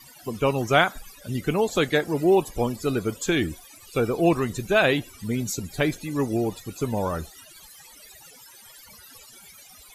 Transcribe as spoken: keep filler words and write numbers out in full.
McDonald's app, and you can also get rewards points delivered too, so that ordering today means some tasty rewards for tomorrow.